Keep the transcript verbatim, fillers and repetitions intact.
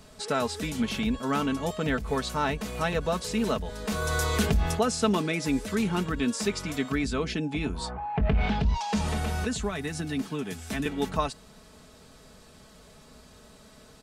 style speed machine around an open-air course high, high above sea level. Plus some amazing three hundred sixty degrees ocean views. This ride isn't included, and it will cost